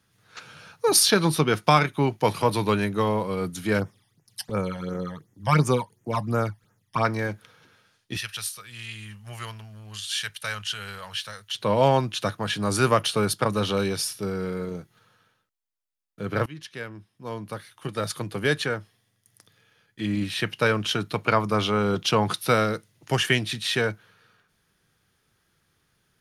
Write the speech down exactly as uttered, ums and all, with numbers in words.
No, siedzą sobie w parku, podchodzą do niego e, dwie e, bardzo ładne panie i się przedsta- i mówią mu, że się pytają, czy, on się tak, czy to on, czy tak ma się nazywa, czy to jest prawda, że jest e, prawiczkiem. No tak, kurde, a skąd to wiecie? I się pytają, czy to prawda, że czy on chce poświęcić się